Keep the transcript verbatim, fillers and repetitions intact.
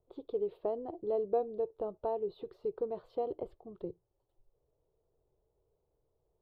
critiques et les fans, l'album n'obtint pas le succès commercial escompté.